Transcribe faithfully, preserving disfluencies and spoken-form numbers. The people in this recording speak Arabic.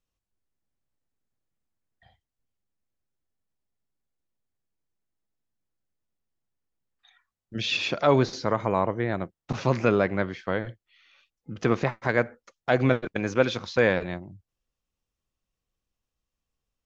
مش قوي الصراحة العربي، أنا بفضل الأجنبي شوية. بتبقى في حاجات أجمل بالنسبة لي شخصيا يعني.